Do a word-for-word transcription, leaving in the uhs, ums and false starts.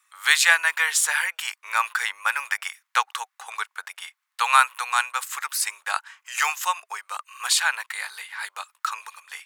ꯕꯤꯖꯌꯅꯒꯔ ꯁꯍꯔꯒꯤ ꯉꯝꯈꯩ ꯃꯅꯨꯡꯗꯒꯤ ꯇꯧꯊꯣꯛ ꯈꯣꯝꯒꯠꯄꯗꯒꯤ ꯇꯣꯉꯥꯟ ꯇꯣꯉꯥꯟꯕ ꯐꯨꯔꯨꯞꯁꯤꯡꯗ ꯌꯨꯝꯐꯝ ꯑꯣꯏꯕ ꯃꯁꯥꯟꯅ ꯀꯌꯥ ꯂꯩ ꯍꯥꯏꯕ ꯈꯪꯕ ꯉꯝꯂꯦ꯫